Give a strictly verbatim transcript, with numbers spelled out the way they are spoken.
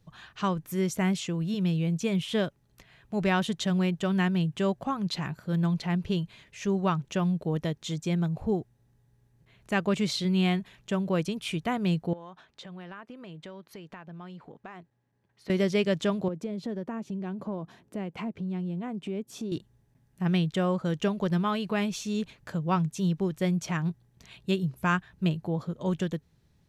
耗资三十五亿美元建设，目标是成为中南美洲矿产和农产品输往中国的直接门户。在过去十年，中国已经取代美国成为拉丁美洲最大的贸易伙伴。随着这个中国建设的大型港口在太平洋沿岸崛起，南美洲和中国的贸易关系渴望进一步增强，也引发美国和欧洲的